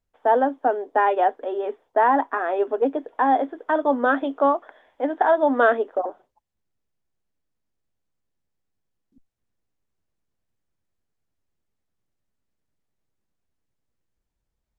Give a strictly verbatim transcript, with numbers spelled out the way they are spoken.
usar las pantallas y estar ahí, porque es que es- ah, eso es algo mágico, eso es algo mágico.